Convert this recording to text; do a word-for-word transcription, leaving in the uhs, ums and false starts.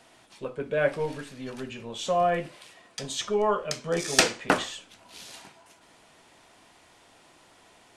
Flip it back over to the original side and score a breakaway piece.